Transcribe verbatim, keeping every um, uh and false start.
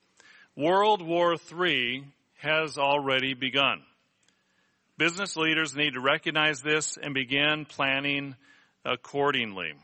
World War Three has already begun. Business leaders need to recognize this and begin planning accordingly.